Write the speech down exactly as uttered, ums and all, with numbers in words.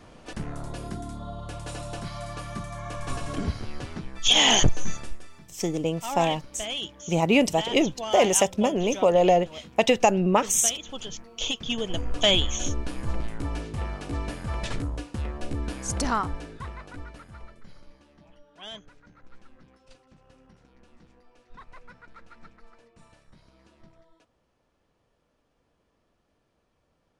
Yes! Feeling för att vi hade ju inte varit ute eller sett människor eller varit utan mask. Stop.